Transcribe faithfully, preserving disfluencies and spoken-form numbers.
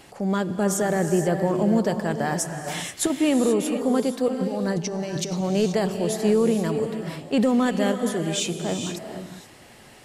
کمک به ضرر دیدگان آماده کرده است. صبح امروز حکومت طالبان از جامعه جهانی درخواست یاری نمود. ادامه در گزارش پیامرد.